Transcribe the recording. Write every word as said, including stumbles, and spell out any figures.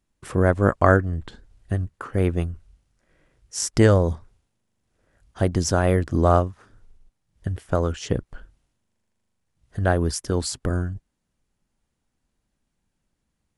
forever ardent and craving. Still, I desired love and fellowship, and I was still spurned.